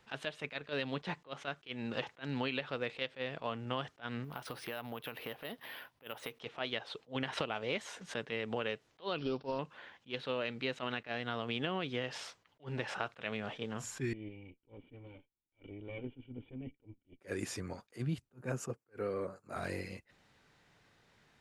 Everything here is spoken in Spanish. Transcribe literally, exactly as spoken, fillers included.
hacerse cargo de muchas cosas que están muy lejos del jefe o no están asociadas mucho al jefe, pero si es que fallas una sola vez, se te muere todo el grupo y eso empieza una cadena dominó y es un desastre, me imagino. Sí, ¿cómo se llama? Arreglar esa situación es complicadísimo. He visto casos, pero no, eh,